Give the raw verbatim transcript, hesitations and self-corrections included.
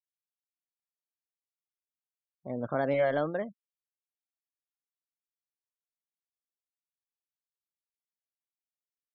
El mejor amigo del hombre.